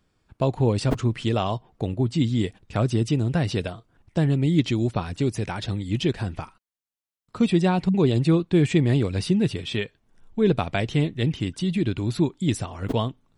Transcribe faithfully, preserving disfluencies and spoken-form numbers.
包括消除疲劳、巩固记忆、调节机能代谢等，但人们一直无法就此达成一致看法。科学家通过研究对睡眠有了新的解释，为了把白天人体积聚的毒素一扫而光，